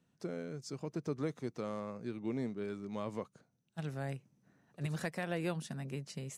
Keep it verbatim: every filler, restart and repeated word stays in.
צריכות לתדלק את הארגונים באיזה מאבק. הלוואי. אני מחכה ליום שנגיד